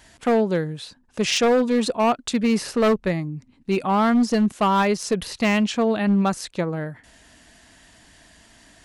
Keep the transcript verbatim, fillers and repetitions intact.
Shoulders. The shoulders ought to be sloping, the arms and thighs substantial and muscular.